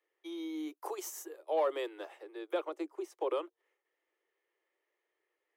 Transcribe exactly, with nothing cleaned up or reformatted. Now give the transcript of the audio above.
i quiz, Armin. Välkommen till Quizpodden.